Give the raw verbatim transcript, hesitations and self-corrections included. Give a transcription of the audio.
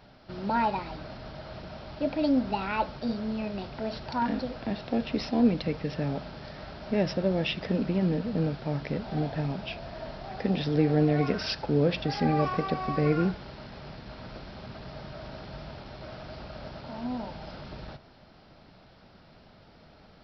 Might I? You're putting that in your necklace pocket? I, I thought you saw me take this out. Yes, otherwise she couldn't be in the in the pocket, in the pouch. I couldn't just leave her in there to get squished as soon as I picked up the baby.